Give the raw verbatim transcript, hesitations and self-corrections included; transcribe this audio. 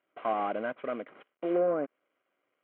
pod, and that's what I'm exploring.